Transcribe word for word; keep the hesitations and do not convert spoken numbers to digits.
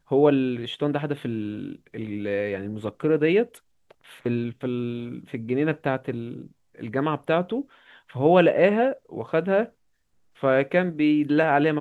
هو الشيطان ده حدف ال... ال... يعني المذكرة ديت في ال... في ال... في الجنينة بتاعة ال- الجامعة بتاعته. فهو لقاها واخدها، فكان بيلاقي عليها